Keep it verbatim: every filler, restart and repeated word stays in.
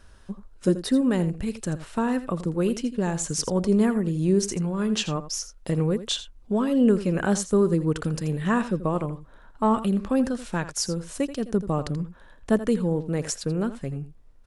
The two men picked up five of the weighty glasses ordinarily used in wine shops, and which, while looking as though they would contain half a bottle, are in point of fact so thick at the bottom that they hold next to nothing.